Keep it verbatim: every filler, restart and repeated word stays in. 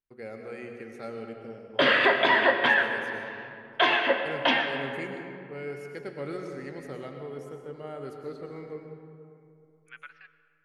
Quedando ahí, quién sabe ahorita dónde qué estaré haciendo. Pero, pero en fin, pues, ¿qué te parece si seguimos hablando de este tema después, Fernando? Me parece